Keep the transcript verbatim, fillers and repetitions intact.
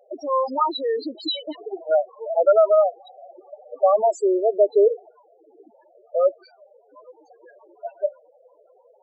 तो moi je je kiffe. Alors là voilà. Apparemment c'est votre bateau. Hop.